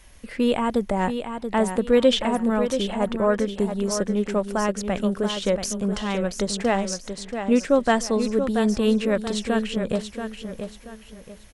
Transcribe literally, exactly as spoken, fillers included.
Cree added that, as the British Admiralty had ordered the use of neutral flags by English ships in time of distress, neutral vessels would be in danger of destruction if